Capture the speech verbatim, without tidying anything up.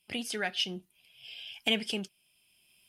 Preet's direction, and it became